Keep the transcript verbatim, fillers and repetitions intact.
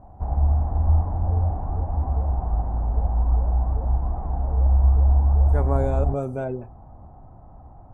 Se apagó la pantalla.